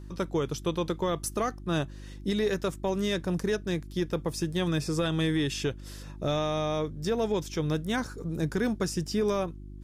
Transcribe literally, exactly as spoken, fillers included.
такое? Это что-то такое абстрактное? Или это вполне конкретные какие-то повседневные осязаемые вещи? Дело вот в чем. На днях Крым посетила